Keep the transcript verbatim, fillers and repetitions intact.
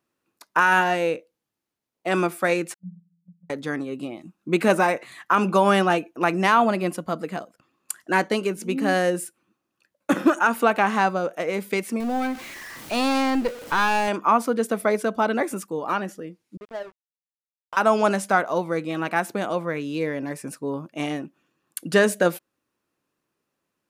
I am afraid to that journey again because I I'm going like like now I want to get into public health, and I think it's because I feel like I have a it fits me more, and I'm also just afraid to apply to nursing school, honestly, because I don't want to start over again. Like I spent over a year in nursing school, and just the